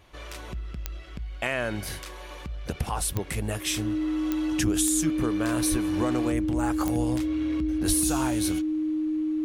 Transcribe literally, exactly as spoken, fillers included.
and the possible connection to a supermassive runaway black hole the size of